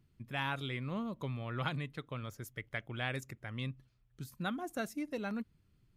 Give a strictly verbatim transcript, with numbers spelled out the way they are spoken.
entrarle, ¿no? Como lo han hecho con los espectaculares, que también, pues nada más así de la noche